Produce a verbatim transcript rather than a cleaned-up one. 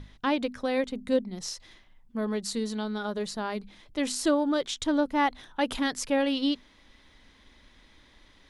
"I declare to goodness," murmured Susan on the other side, "there's so much to look at, I can't scarcely eat."